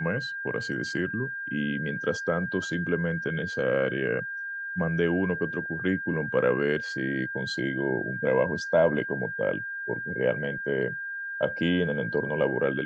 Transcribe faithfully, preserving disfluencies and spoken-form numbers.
mes, por así decirlo, y mientras tanto simplemente en esa área mandé uno que otro currículum para ver si consigo un trabajo estable como tal, porque realmente aquí en el entorno laboral del